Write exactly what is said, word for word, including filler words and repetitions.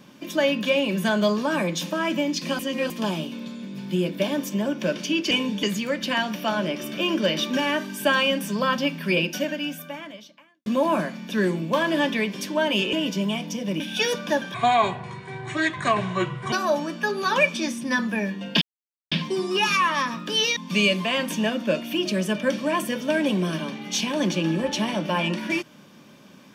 Play games on the large five inch console display. The advanced notebook teaches your child phonics, English, math, science, logic, creativity, Spanish, and more through one hundred twenty engaging activities. Shoot the pop. Click on the go with the largest number. Yeah! The advanced notebook features a progressive learning model, challenging your child by increasing